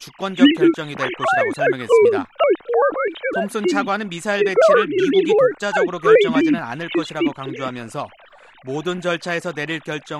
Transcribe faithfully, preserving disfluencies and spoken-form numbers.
주권적 결정이 될 것이라고 설명했습니다. 톰슨 차관은 미사일 배치를 미국이 독자적으로 결정하지는 않을 것이라고 강조하면서 모든 절차에서 내릴 결정